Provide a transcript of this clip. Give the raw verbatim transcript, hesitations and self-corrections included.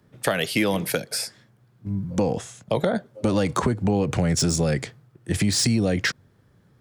Trying to heal and fix. Both. Okay. But like quick bullet points is like if you see like